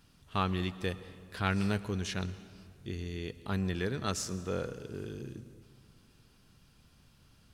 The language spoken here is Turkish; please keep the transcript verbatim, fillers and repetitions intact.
hamilelikte karnına konuşan e, annelerin aslında e,